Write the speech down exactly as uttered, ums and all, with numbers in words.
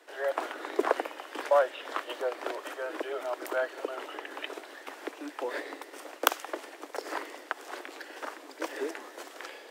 Grab the bike. You gotta do what you gotta do, and I'll be back in a minute. Good boy. Good boy.